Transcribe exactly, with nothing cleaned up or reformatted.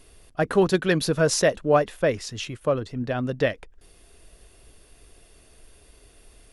I caught a glimpse of her set white face as she followed him down the deck.